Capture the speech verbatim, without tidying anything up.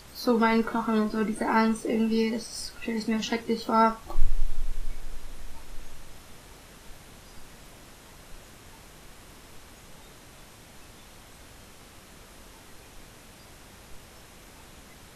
zu meinen Knochen und so, diese Angst irgendwie, das stelle ich mir schrecklich vor.